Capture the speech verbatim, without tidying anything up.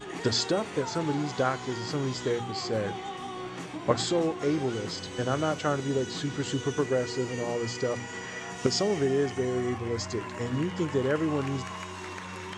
the stuff that some of these doctors and some of these therapists said are so ableist, and I'm not trying to be like super, super progressive and all this stuff, but some of it is very ableistic, and you think that everyone needs